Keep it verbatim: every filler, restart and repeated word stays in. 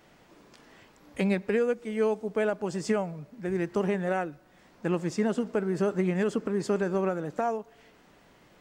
En el periodo que yo ocupé la posición de director general de la Oficina Supervisor, de Ingenieros Supervisores de Obras del Estado,